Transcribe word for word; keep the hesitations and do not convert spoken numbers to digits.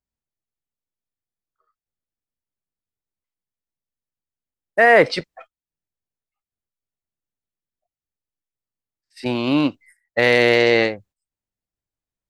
É, tipo, sim. É,